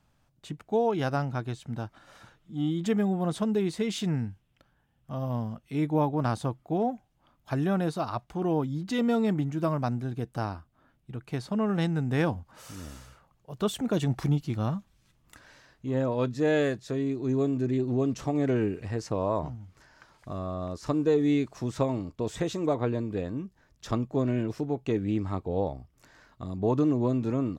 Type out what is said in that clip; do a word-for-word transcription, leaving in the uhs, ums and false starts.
짚고 야당 가겠습니다. 이재명 후보는 선대위 쇄신 어, 예고하고 나섰고 관련해서 앞으로 이재명의 민주당을 만들겠다 이렇게 선언을 했는데요. 네. 어떻습니까 지금 분위기가? 예, 어제 저희 의원들이 의원총회를 해서 음. 어, 선대위 구성 또 쇄신과 관련된 전권을 후보께 위임하고 어, 모든 의원들은